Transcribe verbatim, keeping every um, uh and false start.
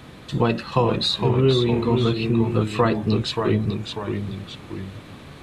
The white horse, rearing over him a frightening scream.